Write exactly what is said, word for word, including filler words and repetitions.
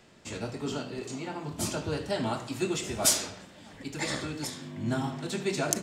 Dlatego, że Mira wam odpuszcza tutaj temat i wy go śpiewacie. I to wiecie, to jest na... Znaczy wiecie, artykuł